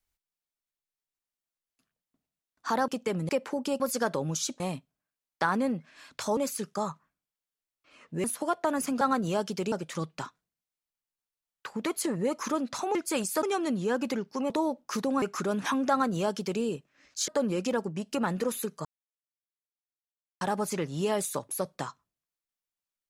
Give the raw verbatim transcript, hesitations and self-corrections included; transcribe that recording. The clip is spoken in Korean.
할아버지 때문에 포기해보지가 너무 쉽네. 나는 더 했을까? 왜 속았다는 생각한 이야기들이 들었다. 도대체 왜 그런 터무니없이 있었는 이야기들을 꾸며도 그동안 그런 황당한 이야기들이 싫던 얘기라고 믿게 만들었을까? 할아버지를 이해할 수 없었다.